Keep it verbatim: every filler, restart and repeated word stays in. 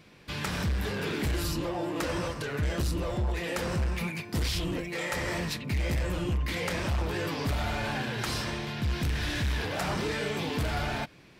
There is no limit, there is no end. Keep pushing the edge again and again. I will rise, I will rise.